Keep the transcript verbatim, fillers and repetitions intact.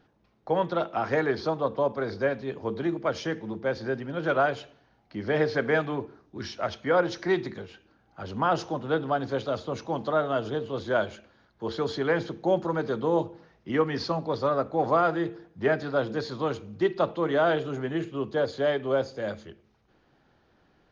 contra a reeleição do atual presidente Rodrigo Pacheco, do P S D de Minas Gerais, que vem recebendo os, as piores críticas, as mais contundentes manifestações contrárias nas redes sociais, por seu silêncio comprometedor e omissão considerada covarde diante das decisões ditatoriais dos ministros do T S E e do S T F.